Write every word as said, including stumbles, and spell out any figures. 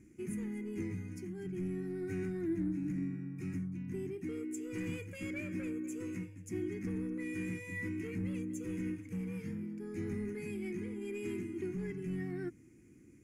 ये सारी चोरियां तेरे पीछे तेरे पीछे चल तू मैं आंखें मीचे तेरे हाथों में है मेरी डोरियां।